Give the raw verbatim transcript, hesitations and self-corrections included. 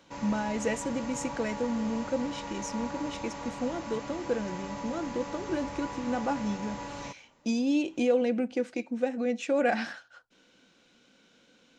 Mas essa de bicicleta eu nunca me esqueço, nunca me esqueço, porque foi uma dor tão grande, uma dor tão grande que eu tive na barriga. E, e eu lembro que eu fiquei com vergonha de chorar.